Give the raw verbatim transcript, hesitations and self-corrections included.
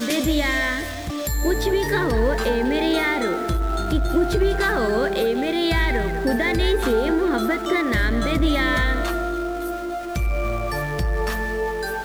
दे दिया। कुछ भी कहो ए मेरे यारो, कि कुछ भी कहो ए मेरे यारो, खुदा ने इसे मोहब्बत का नाम दे दिया।